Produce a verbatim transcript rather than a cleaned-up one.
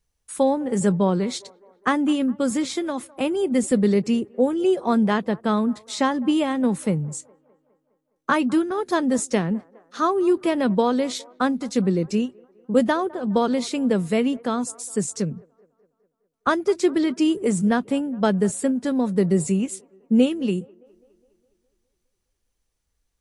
form is abolished, and the imposition of any disability only on that account shall be an offense. I do not understand how you can abolish untouchability without abolishing the very caste system. Untouchability is nothing but the symptom of the disease, namely,